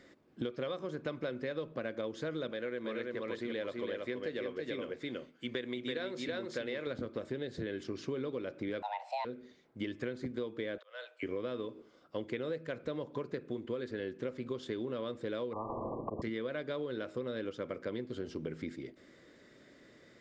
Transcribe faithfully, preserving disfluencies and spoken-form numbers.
Los trabajos están planteados para causar la menor molestia posible a los comerciantes y a los vecinos, vecinos y permitirán, permitirán simultanear las actuaciones en el subsuelo con la actividad comercial y el tránsito peatonal y rodado, aunque no descartamos cortes puntuales en el tráfico según avance la obra, que se llevará a cabo en la zona de los aparcamientos en superficie.